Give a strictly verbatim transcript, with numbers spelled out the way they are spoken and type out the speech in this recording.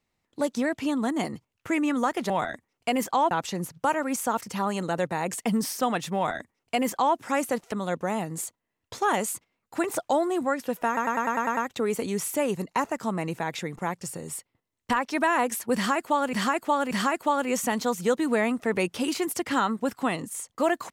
Like European linen, premium luggage, more. And is all options, buttery soft Italian leather bags, and so much more. And is all priced at similar brands. Plus, Quince only works with factories that use safe and ethical manufacturing practices. Pack your bags with high-quality, high-quality, high-quality essentials you'll be wearing for vacations to come with Quince. Go to